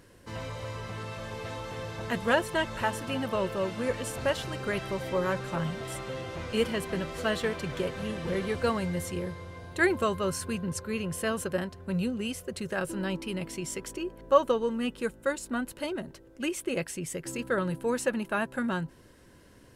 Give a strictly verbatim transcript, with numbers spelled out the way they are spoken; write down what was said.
At Rasnack Pasadena Volvo, we're especially grateful for our clients. It has been a pleasure to get you where you're going this year. During Volvo Sweden's Greeting Sales Event, when you lease the two thousand nineteen X C sixty, Volvo will make your first month's payment. Lease the X C sixty for only four hundred seventy-five dollars per month.